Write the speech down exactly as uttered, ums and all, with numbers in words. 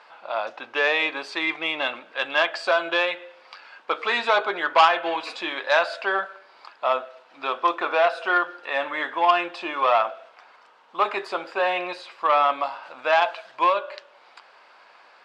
uh, today, this evening, and, and next Sunday. But please open your Bibles to Esther, uh, the book of Esther, and we are going to uh, look at some things from that book.